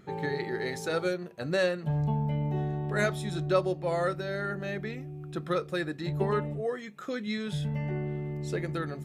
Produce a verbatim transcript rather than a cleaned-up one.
create your A seven, and then perhaps use a double bar there maybe to play the D chord, or you could use second, third, and